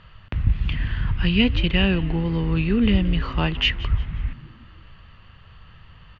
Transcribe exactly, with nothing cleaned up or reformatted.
а я теряю голову юлия михальчик